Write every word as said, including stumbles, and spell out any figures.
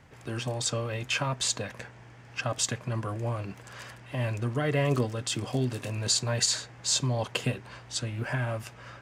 There's also a chopstick, chopstick number one. And the right angle lets you hold it in this nice small kit. So you have